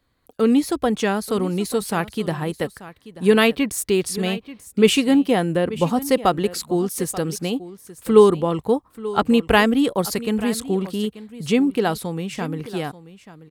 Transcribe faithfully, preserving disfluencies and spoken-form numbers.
انیس سو پنچاس اور انیس سو ساٹھ کی دہائی تک یونائیٹڈ اسٹیٹس میں مشیگن کے اندر بہت سے پبلک اسکول سسٹمز نے فلور بال کو اپنی پرائمری اور سیکنڈری اسکول کی جم کلاسوں میں شامل کیا۔